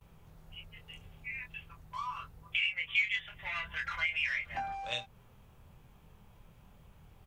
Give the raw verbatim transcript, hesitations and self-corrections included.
We're getting the hugest applause. They're claiming right now.